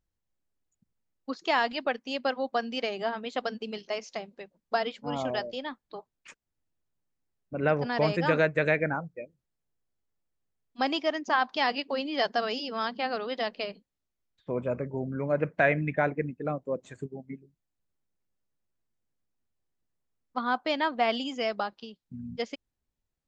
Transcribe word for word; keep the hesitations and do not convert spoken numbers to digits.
उसके आगे पड़ती है, पर वो बंद ही रहेगा, हमेशा बंद ही मिलता है इस टाइम पे, बारिश बुरिश हो हाँ, जाती है ना तो। मतलब इतना कौन सी रहेगा। जगह, जगह का नाम क्या है? मणिकरण साहब के आगे कोई नहीं जाता भाई, वहां क्या करोगे जाके। सो जाते घूम लूंगा, जब टाइम निकाल के निकला हूं तो अच्छे से घूम ही लूँ। वहां पे ना वैलीज है बाकी, हम्म, जैसे